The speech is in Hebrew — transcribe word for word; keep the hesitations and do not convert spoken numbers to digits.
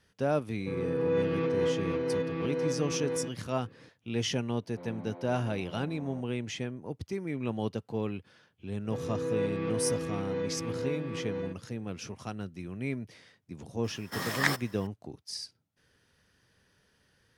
והיא אומרת שארצות הברית היא זו שצריכה לשנות את עמדתה. האיראנים אומרים שהם אופטימיים למרות הכל לנוכח נוסח המסמכים שמונחים על שולחן הדיונים. דיווחו של כתבנו גדעון קוץ.